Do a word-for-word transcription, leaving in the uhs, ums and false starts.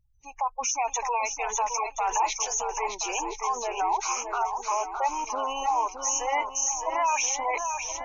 Kilka puszniaczek najpierw zaczął padać przez jeden dzień, potem noc, a potem nocy strasznie.